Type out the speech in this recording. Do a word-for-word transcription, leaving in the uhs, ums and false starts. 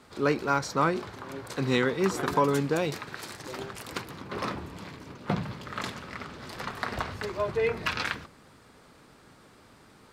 late last night, and here it is the following day.